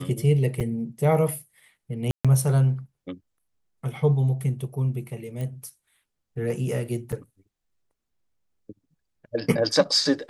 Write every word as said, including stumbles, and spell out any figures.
كتير، لكن تعرف ان هي مثلا مم. الحب ممكن تكون بكلمات رقيقة جدا. هل هل تقصد